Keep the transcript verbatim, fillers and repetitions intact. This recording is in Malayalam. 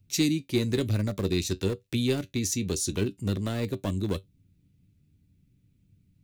പുതുച്ചേരി കേന്ദ്രഭരണ പ്രദേശത്ത് പി ആർ ടി സി ബസ്സുകൾ നിർണായക പങ്ക് വഹിക്കും.